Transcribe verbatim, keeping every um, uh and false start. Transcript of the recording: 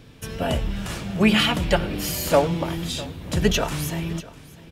But we have done so much to the job site.